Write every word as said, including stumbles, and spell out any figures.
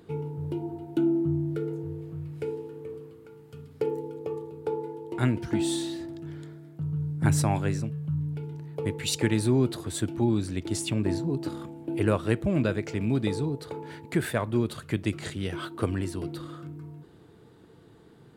Un de plus, un sans raison. Mais puisque les autres se posent les questions des autres et leur répondent avec les mots des autres, que faire d'autre que d'écrire comme les autres ?